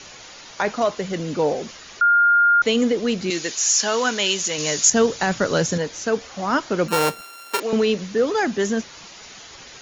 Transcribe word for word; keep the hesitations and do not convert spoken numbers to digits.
I call it the hidden gold. Thing that we do that's so amazing, it's so effortless, and it's so profitable. But when we build our business